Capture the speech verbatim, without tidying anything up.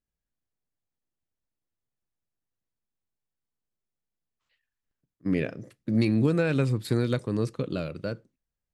Mira, ninguna de las opciones la conozco, la verdad.